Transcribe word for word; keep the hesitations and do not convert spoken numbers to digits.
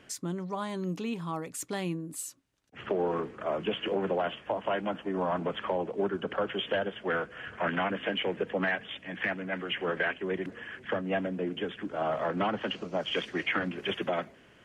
Spokesman Ryan Glihar explains. For uh, just over the last five months, we were on what's called order departure status, where our non-essential diplomats and family members were evacuated from Yemen. They just, uh, our non-essential diplomats just returned just about